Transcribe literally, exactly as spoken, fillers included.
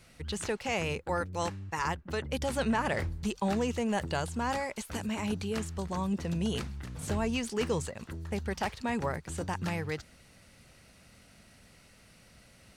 just okay, or, well, bad, but it doesn't matter. The only thing that does matter is that my ideas belong to me. So I use LegalZoom. They protect my work so that my original